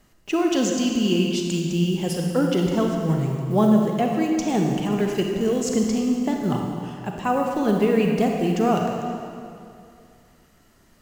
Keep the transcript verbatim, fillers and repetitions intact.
Georgia's D P H D D has an urgent health warning. One of every ten counterfeit pills contain fentanyl, a powerful and very deadly drug.